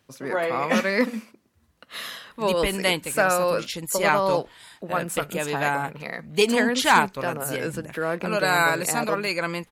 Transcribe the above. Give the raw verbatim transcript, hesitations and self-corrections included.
to be right. a comedy. Well, dipendente we'll che so, era stato licenziato eh, perché aveva denunciato l'azienda. Allora Alessandro Allegra,